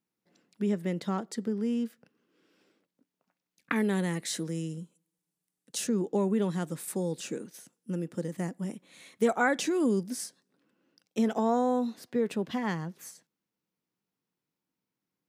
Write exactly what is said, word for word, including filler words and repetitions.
we have been taught to believe are not actually true, or we don't have the full truth. Let me put it that way. There are truths in all spiritual paths,